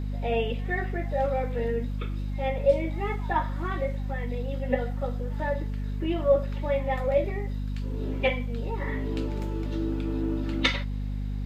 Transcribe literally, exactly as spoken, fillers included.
a surface of our moon, and it is not the hottest planet, even though it's close to the sun. We will explain that later. And yeah.